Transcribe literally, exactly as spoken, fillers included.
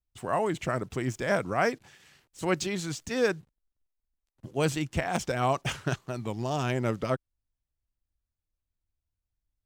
We're always trying to please Dad, right? So what Jesus did was he cast out the line of Doctor